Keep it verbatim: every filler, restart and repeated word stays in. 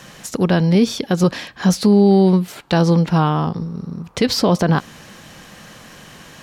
oder nicht? Also hast du da so ein paar Tipps so aus deiner